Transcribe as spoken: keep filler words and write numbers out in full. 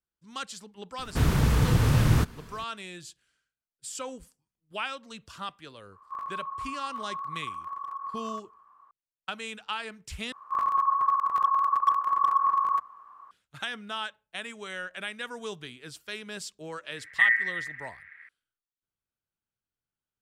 much as Le LeBron is, LeBron is so wildly popular that a peon like me, who, I mean, I am ten. I am not anywhere, and I never will be, as famous or as popular as LeBron.